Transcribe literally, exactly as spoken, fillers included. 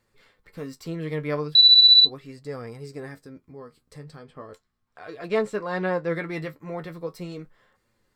because teams are going to be able to do what he's doing, and he's going to have to work ten times hard. Against Atlanta, they're going to be a diff- more difficult team.